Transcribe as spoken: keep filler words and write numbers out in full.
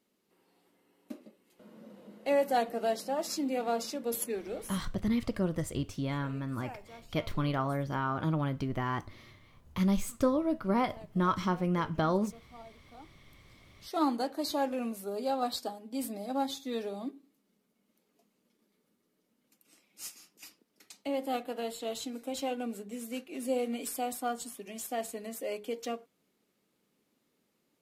Evet arkadaşlar, şimdi yavaşça basıyoruz. Ugh, but then I have to go to this A T M and like get twenty dollars out. I don't want to do that. And I still regret not having that bells. Şu anda kaşarlarımızı yavaştan dizmeye başlıyorum. Evet arkadaşlar, şimdi kaşarlarımızı dizdik. Üzerine ister salça sürün, isterseniz e, ketçap